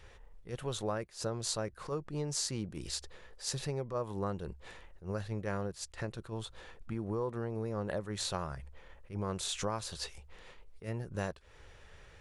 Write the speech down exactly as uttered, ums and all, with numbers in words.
It was like some cyclopean sea beast sitting above London and letting down its tentacles bewilderingly on every side, a monstrosity in that